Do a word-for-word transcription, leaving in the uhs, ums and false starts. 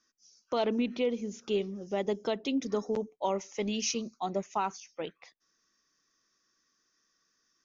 permeated his game, whether cutting to the hoop or finishing on the fast break.